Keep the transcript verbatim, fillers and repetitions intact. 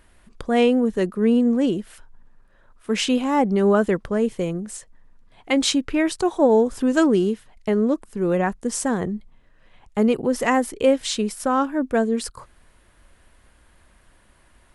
playing with a green leaf, for she had no other playthings, and she pierced a hole through the leaf and looked through it at the sun, and it was as if she saw her brother's